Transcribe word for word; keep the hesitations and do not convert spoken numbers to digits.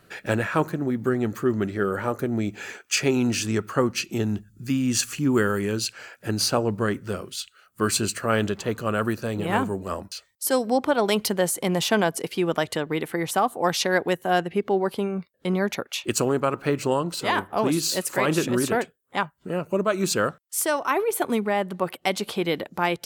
And how can we bring improvement here? Or how can we change the approach in these few areas and celebrate those versus trying to take on everything and yeah. overwhelm? So we'll put a link to this in the show notes if you would like to read it for yourself or share it with uh, the people working in your church. It's only about a page long, so yeah. oh, please it's, it's find it and it's read short. it. Yeah. Yeah. What about you, Sarah? So I recently read the book Educated by